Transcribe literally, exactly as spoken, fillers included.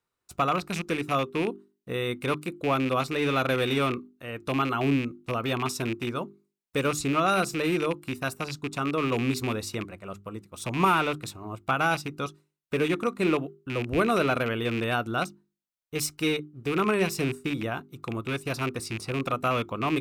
Las palabras que has utilizado tú, eh, creo que cuando has leído La Rebelión eh, toman aún todavía más sentido, pero si no la has leído, quizás estás escuchando lo mismo de siempre, que los políticos son malos, que son unos parásitos, pero yo creo que lo, lo bueno de La Rebelión de Atlas es que de una manera sencilla, y como tú decías antes, sin ser un tratado económico,